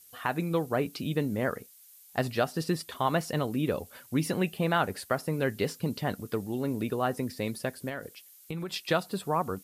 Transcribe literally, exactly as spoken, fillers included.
having the right to even marry, as Justices Thomas and Alito recently came out expressing their discontent with the ruling legalizing same-sex marriage, in which Justice Roberts